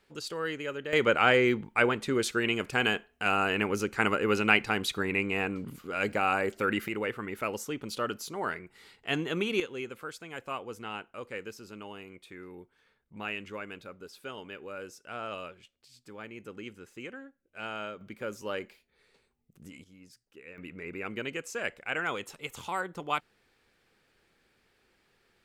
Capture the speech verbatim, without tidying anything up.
the story the other day, but I I went to a screening of Tenet, uh, and it was a kind of a, it was a nighttime screening, and a guy thirty feet away from me fell asleep and started snoring, and immediately the first thing I thought was not, okay, this is annoying to my enjoyment of this film. It was, uh, do I need to leave the theater? Uh, because like he's maybe I'm gonna get sick. I don't know. It's it's hard to watch.